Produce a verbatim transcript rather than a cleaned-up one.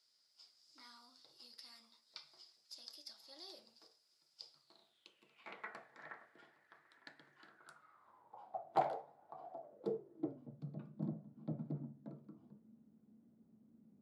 Now you can take it off your loom.